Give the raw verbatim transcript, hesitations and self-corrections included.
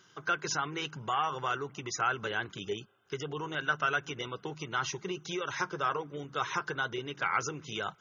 मक्का के सामने एक बाग वालों की मिसाल बयान की गई कि जब उन्होंने अल्लाह ताला की नेमतों की नाशुक्री की और हकदारों को उनका हक ना देने का आज़म किया